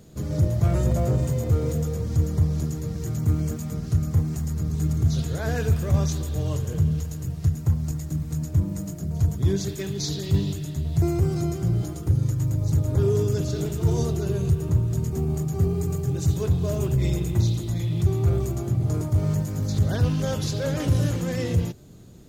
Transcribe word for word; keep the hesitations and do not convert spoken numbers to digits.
Right across the water, the music and the sing. It's the blue that's in the northern, and it's football games to win. It's round up, stirring the rain.